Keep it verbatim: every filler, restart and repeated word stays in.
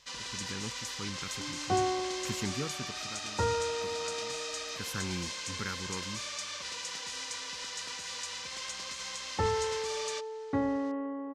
odpowiedzialności swoim pracownikom. Przedsiębiorcy to przeważnie odważni, czasami brawurowi.